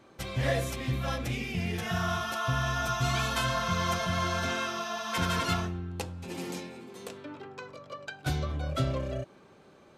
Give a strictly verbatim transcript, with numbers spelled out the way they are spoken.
Es mi familia.